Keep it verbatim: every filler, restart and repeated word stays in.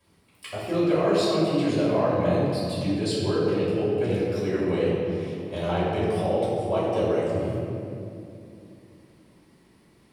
I feel like there are some teachers that are meant to do this work in an open and clear way, and I've been called quite directly.